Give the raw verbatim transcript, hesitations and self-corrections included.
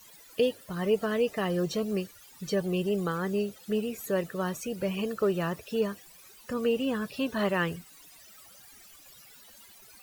एक पारिवारिक आयोजन में जब मेरी माँ ने मेरी स्वर्गवासी बहन को याद किया तो मेरी आंखें भर आईं।